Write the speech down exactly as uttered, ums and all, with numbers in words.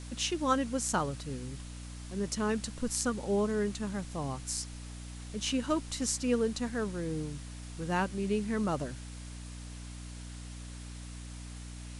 What she wanted was solitude, and the time to put some order into her thoughts, and she hoped to steal into her room without meeting her mother.